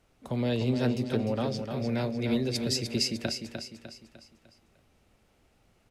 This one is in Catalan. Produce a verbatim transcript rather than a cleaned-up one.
com a agents antitumorals amb un alt nivell d'especificitat.